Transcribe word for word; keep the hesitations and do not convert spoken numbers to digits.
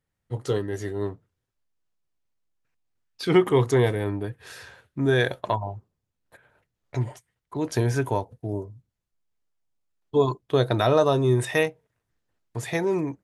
걱정이네, 지금. 죽을 걸 걱정해야 되는데. 근데, 어, 음, 그거 재밌을 것 같고. 또, 또 약간 날아다니는 새? 뭐 새는